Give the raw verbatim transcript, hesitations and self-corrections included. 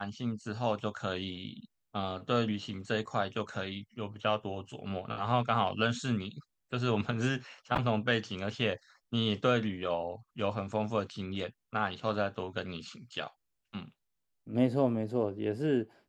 弹性之后，就可以呃对旅行这一块就可以有比较多琢磨，然后刚好认识你，就是我们是相同背景，而且你也对旅游有很丰富的经验，那以后再多跟你请教。嗯。没错，没错，也是